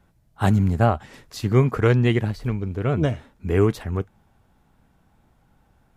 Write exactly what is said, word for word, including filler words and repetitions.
아닙니다. 지금 그런 얘기를 하시는 분들은 네. 매우 잘못